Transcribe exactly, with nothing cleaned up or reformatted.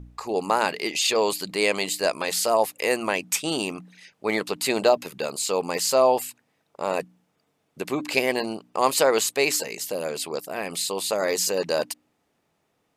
cool mod. It shows the damage that myself and my team, when you're platooned up, have done. So myself, uh, the poop cannon, oh, I'm sorry, it was Space Ace that I was with. I am so sorry I said uh,